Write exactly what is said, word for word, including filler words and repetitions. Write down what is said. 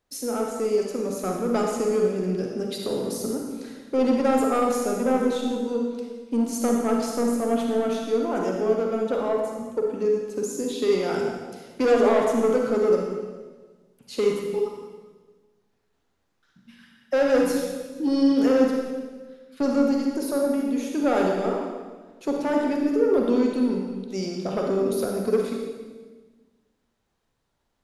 Hepsini arsaya yatırmasam da ben seviyorum elimde nakit olmasını. Böyle biraz arsa, biraz da şimdi bu Hindistan-Pakistan savaş mavaş diyorlar ya, bu arada bence altın popülaritesi şey yani, biraz altında da kalırım. Şey, evet, hmm, evet, fırladı gitti sonra bir düştü galiba. Çok takip etmedim ama duydum diyeyim daha doğrusu, hani grafik